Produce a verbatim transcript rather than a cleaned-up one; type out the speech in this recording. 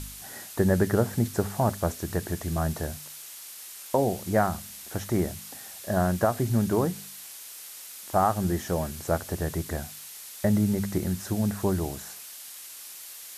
Denn er begriff nicht sofort, was der Deputy meinte. »Oh, ja, verstehe. Äh, darf ich nun durch?« »Fahren Sie schon«, sagte der Dicke. Andy nickte ihm zu und fuhr los.